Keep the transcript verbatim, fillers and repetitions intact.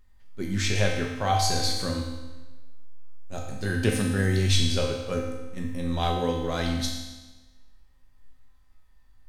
but you should have your process from, uh, there are different variations of it, but in, in my world, what I use